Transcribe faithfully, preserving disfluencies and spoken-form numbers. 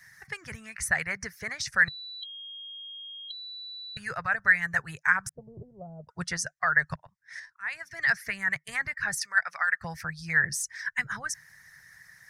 I've been getting excited to finish for you about a brand that we absolutely love, which is Article. I have been a fan and a customer of Article for years. I'm always